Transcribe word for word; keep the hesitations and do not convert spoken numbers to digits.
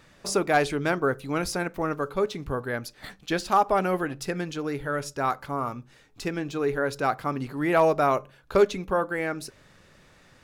Also, guys, remember, if you want to sign up for one of our coaching programs, just hop on over to tim and julie harris dot com, tim and julie harris dot com, and you can read all about coaching programs.